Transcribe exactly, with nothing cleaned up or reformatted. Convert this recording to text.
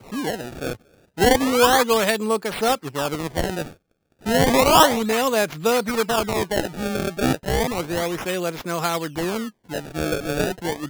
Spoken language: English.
Yeah, wherever you are, go ahead and look us up. You probably can find us. Get our email, that's the Peter Podcast at gmail dot com. As we always say, let us know how we're doing. Let us know what we like, what we